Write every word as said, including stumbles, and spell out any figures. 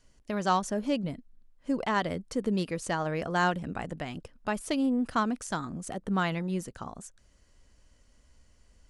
There was also Hignett, who added to the meager salary allowed him by the bank by singing comic songs at the minor music halls.